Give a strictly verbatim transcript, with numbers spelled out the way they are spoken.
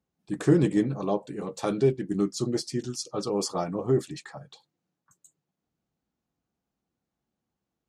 Die Königin erlaubte ihrer Tante die Benutzung des Titels also aus reiner Höflichkeit.